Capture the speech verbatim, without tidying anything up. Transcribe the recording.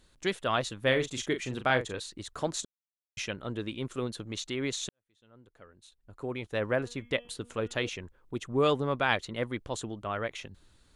Drift ice of various descriptions about us is constantly under the influence of mysterious surface and undercurrents, according to their relative depths of flotation, which whirl them about in every possible direction.